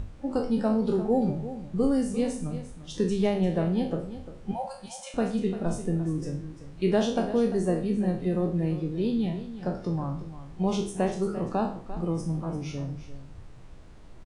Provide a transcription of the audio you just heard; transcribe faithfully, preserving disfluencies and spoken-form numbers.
Ну, как никому другому, было известно, что деяния давнетов могут нести погибель простым людям, и даже такое безобидное природное явление, как туман, может стать в их руках грозным оружием.